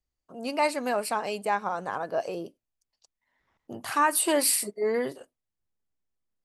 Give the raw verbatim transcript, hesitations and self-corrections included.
应该是没有上 A 加，好像拿了个 A。嗯他确实，